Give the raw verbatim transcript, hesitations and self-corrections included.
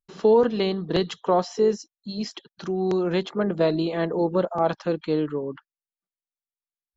The four-lane bridge crosses east through Richmond Valley and over Arthur Kill Road.